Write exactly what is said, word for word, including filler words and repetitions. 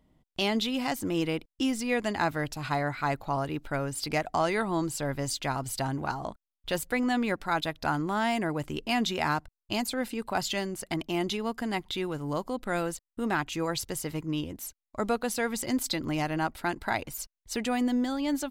Angie has made it easier than ever to hire high-quality pros to get all your home service jobs done well. Just bring them your project online or with the Angie app, answer a few questions, and Angie will connect you with local pros who match your specific needs. Or book a service instantly at an upfront price. So join the millions of